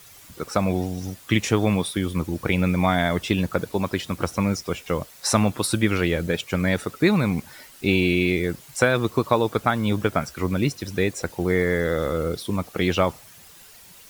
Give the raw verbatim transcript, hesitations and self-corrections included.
Так само в ключовому союзнику України немає очільника дипломатичного представництва, що само по собі вже є дещо неефективним. І це викликало питання і в британських журналістів, здається, коли Сунак приїжджав